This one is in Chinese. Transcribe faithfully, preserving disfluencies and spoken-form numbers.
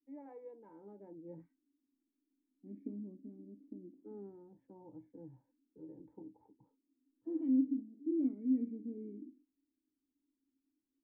越来越难了，感觉。生活非常的痛苦。嗯，生活是有点痛苦。我感觉可能育儿也是会